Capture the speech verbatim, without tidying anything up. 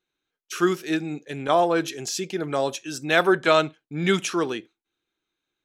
Truth in, in knowledge and seeking of knowledge is never done neutrally.